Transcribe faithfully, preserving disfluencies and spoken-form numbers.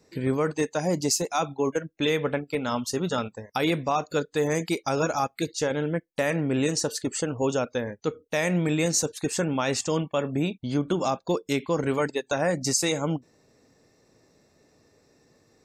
Reward देता है, जिसे आप गोल्डन प्ले बटन के नाम से भी जानते हैं। आइए बात करते हैं कि अगर आपके चैनल में टेन मिलियन सब्सक्रिप्शन हो जाते हैं तो टेन मिलियन सब्सक्रिप्शन माइलस्टोन पर भी यूट्यूब आपको एक और रिवॉर्ड देता है, जिसे हम